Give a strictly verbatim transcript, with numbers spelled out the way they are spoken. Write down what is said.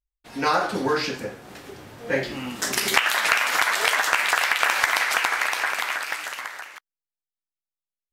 not to worship it. Thank you.